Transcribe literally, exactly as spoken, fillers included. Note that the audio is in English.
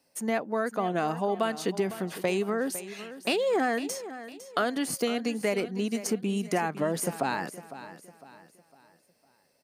network on a whole bunch of different favors, and understanding that it needed to be diversified.